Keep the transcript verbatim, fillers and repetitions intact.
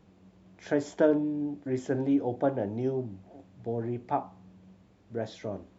Triston recently opened a new Boribap restaurant